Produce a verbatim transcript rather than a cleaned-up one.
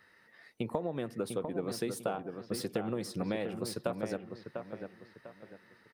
Em qual momento da sua vida você está? Você terminou o ensino médio? Você está fazendo...